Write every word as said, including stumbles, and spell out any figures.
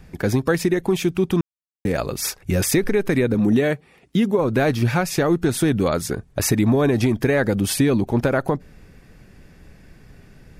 em parceria com o Instituto Elas e a Secretaria da Mulher, Igualdade Racial e Pessoa Idosa. A cerimônia de entrega do selo contará com a